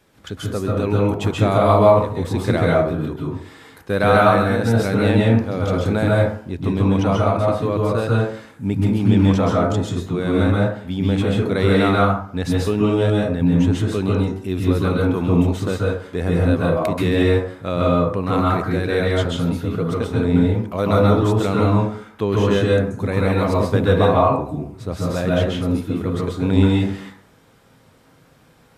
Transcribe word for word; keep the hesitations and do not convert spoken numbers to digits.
představitelů očekával jakousi kreativitu, která na jedné straně řekne, je to mimořádná situace, my k ní mimořádně přistupujeme, víme, že Ukrajina nesplňuje, nemůže splnit i vzhledem k tomu, co se během té války děje, plná kritéria členství v Evropské unii, ale na druhou stranu to, že Ukrajina vlastně vede válku za své členství v Evropské unii,